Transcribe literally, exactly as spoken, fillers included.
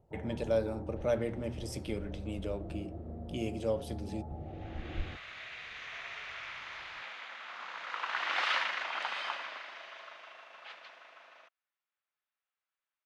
Private में चला जाऊँ, पर प्राइवेट में फिर सिक्योरिटी नहीं है जॉब की कि एक जॉब से दूसरी।